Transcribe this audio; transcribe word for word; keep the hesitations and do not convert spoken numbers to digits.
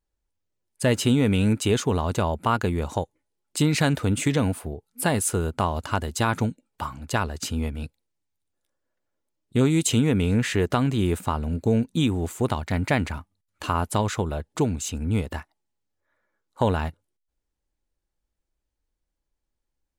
在秦月明结束劳教八个月后，金山屯区政府再次到他的家中绑架了秦月明。由于秦月明是当地法轮功义务辅导站站长，他遭受了重刑虐待。后来